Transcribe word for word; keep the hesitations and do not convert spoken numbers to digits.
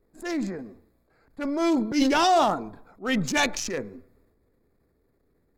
decision to move beyond rejection